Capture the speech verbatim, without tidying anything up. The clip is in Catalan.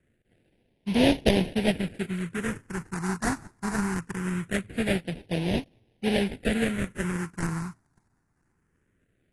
D que les seves escriptures preferides eren l'aprenentatge del castellà i la història nord-americana.